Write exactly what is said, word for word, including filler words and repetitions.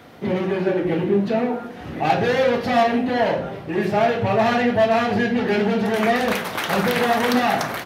తెలుగుదేశాన్ని గెలిపించాం. అదే ఉత్సాహంతో ఈసారి పదహారుకి పదహారు సీట్లు గెలిపించుకున్నాం. అంతేకాకుండా